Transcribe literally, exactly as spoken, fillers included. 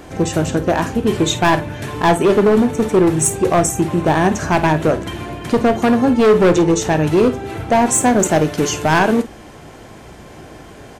گشاشات اخیر کشور از اقدامات تروریستی آسیب دیده‌اند خبر داد. کتابخانه‌های واجد شرایط در سراسر کشور